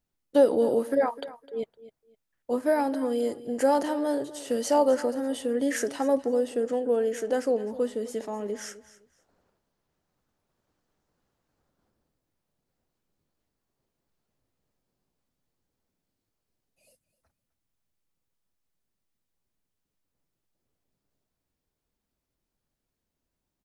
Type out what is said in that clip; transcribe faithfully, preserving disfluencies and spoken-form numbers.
对，我我非常同意，我非常同意。你知道他们学校的时候，他们学历史，他们不会学中国历史，但是我们会学西方历史。